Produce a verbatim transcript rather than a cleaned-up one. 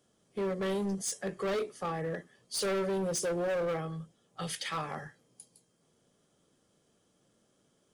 He remains a great fighter, serving as the war rum of Tyre.